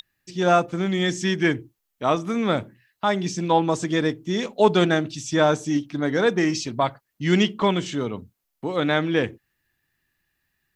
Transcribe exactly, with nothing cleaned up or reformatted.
teşkilatının üyesiydin. Yazdın mı? Hangisinin olması gerektiği o dönemki siyasi iklime göre değişir. Bak, unique konuşuyorum. Bu önemli.